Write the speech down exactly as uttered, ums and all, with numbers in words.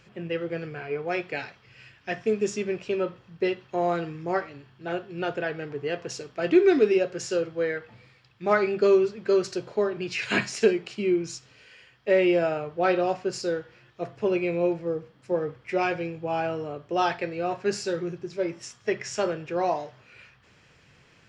and they were going to marry a white guy. I think this even came up a bit on Martin. Not not that I remember the episode, but I do remember the episode where Martin goes goes to court and he tries to accuse a uh, white officer of pulling him over for driving while uh, black, and the officer with this very thick southern drawl